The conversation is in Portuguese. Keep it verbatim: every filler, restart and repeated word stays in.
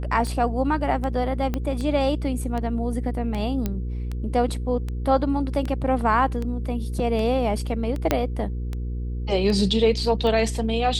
acho que alguma gravadora deve ter direito em cima da música também. Então, tipo, todo mundo tem que aprovar, todo mundo tem que querer. Acho que é meio treta. É, e os direitos autorais também, acho